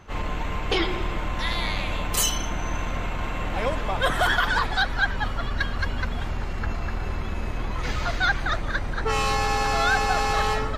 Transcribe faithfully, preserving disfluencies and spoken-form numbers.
哎呦我的妈！